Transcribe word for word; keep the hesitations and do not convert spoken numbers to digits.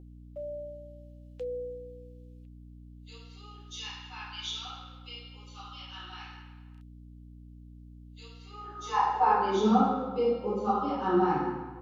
دکتر جعفر نژاد به اتاق عمل. دکتر جعفر نژاد به اتاق عمل.